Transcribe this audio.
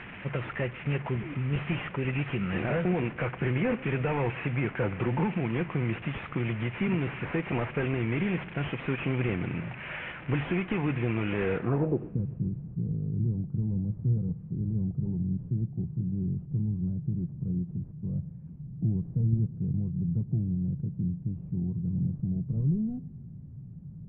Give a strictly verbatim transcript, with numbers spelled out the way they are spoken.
ну, так сказать, некую мистическую легитимность, да? Он, как премьер, передавал себе, как другому, некую мистическую легитимность, и с этим остальные мирились, потому что все очень временно. Большевики выдвинули, наряду, кстати, левым крылом эсеров и левым крылом меньшевиков идею, что нужно опереть правительство о советы, может быть, дополненные какими-то еще органами самоуправления.